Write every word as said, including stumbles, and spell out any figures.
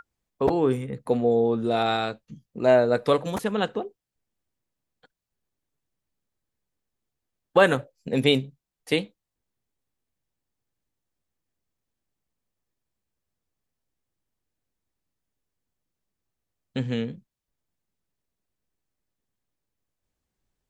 Uy, como la, la, la actual, ¿cómo se llama la actual? Bueno, en fin, ¿sí? Ujú.